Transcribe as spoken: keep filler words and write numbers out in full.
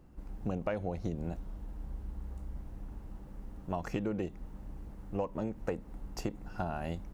เหมือนไปหัวหินนะหมอคิดดูดิรถมันติดชิบหาย